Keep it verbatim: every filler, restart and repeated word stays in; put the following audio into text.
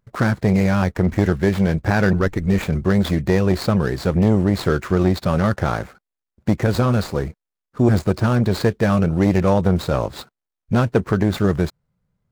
Crafting A I computer vision and pattern recognition brings you daily summaries of new research released on arXiv. Because honestly, who has the time to sit down and read it all themselves? Not the producer of this